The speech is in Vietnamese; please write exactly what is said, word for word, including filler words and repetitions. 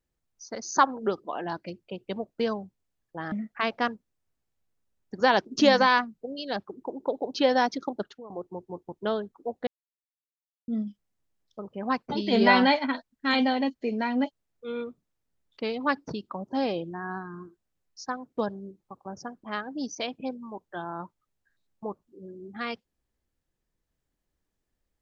sẽ xong được gọi là cái cái cái mục tiêu là hai căn. Thực ra là cũng chia ừ. ra, cũng nghĩ là cũng cũng cũng cũng chia ra chứ không tập trung vào một một một một nơi cũng ok. Ừ. Còn kế hoạch thì tiềm năng đấy, hai nơi đấy tiềm năng đấy. Ừ. Kế hoạch thì có thể là sang tuần hoặc là sang tháng thì sẽ thêm một uh, một hai